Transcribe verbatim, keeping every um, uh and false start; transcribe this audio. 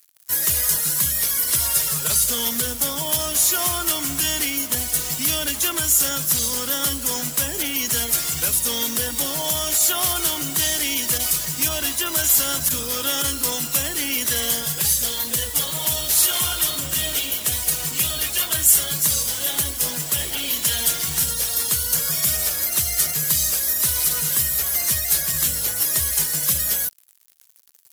رفتم با شالم دریده یار جمع سر تو رنگم پریده رفتم با شالم دریده یار جمع سر تو رنگم پریده رفتم با شالم دریده یار جمع سر تو رنگم پریده